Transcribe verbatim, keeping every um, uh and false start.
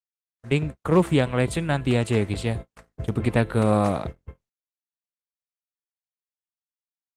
Mending groove yang legend nanti aja ya guys ya. Coba kita ke